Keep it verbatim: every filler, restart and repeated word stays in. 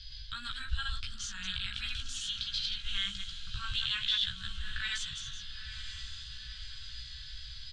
On the Republican side, every conceit depended upon the action of the progressives.